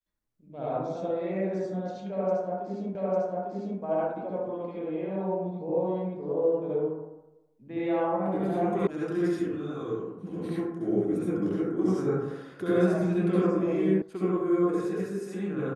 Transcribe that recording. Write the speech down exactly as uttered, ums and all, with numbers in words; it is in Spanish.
Vamos a ver, es una chica bastante, sim- bastante simpática por lo que veo, muy joven y todo, pero de a una persona que me haya traicionado, no, no puedo pensar en otra cosa. Cada vez que intento dormir, solo veo esa esa escena.